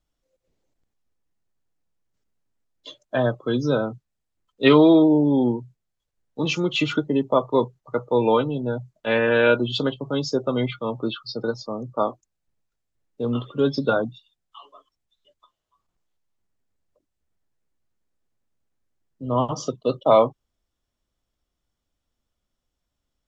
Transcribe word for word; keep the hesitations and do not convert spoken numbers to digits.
É, pois é. Eu. Um dos motivos que eu queria ir pra, Po- pra Polônia, né? É justamente para conhecer também os campos de concentração e tal. Tenho muita curiosidade. Nossa, total.